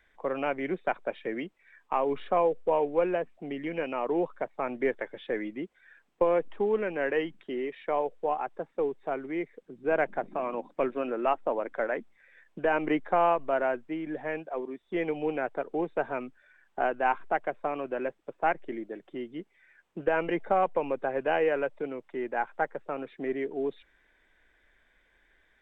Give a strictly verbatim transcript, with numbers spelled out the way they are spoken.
کرونا ویروس سخته شوی او شاوخوا ولس میلیونه ناروغ کسان بیرته شوي دي. په ټول نړۍ کې شاوخوا اته سوه څلوېښت زره کسانو خپل ژوند له لاسه ورکړی. د امریکا، برازیل، هند او روسیې نومونه تر اوسه هم د اخته کسانو د لست په سر کې لیدل کېږي. د امریکا په متحده ایالتونو کې د اخته کسانو شمیرې اوس